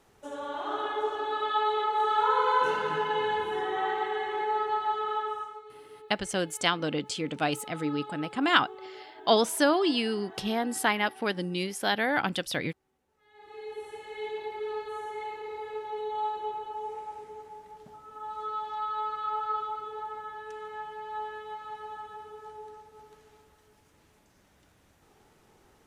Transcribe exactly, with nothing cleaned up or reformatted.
Episodes downloaded to your device every week when they come out. Also, you can sign up for the newsletter on Jumpstart Your